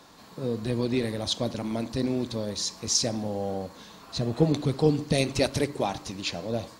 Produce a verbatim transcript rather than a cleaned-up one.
Eh, devo dire che la squadra ha mantenuto e, e siamo, siamo comunque contenti a tre quarti, diciamo, dai.